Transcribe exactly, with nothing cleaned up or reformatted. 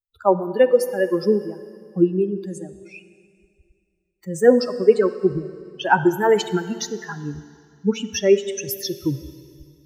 tkał mądrego starego żółwia o imieniu Tezeusz. Tezeusz opowiedział Kubie, że aby znaleźć magiczny kamień, musi przejść przez trzy próby.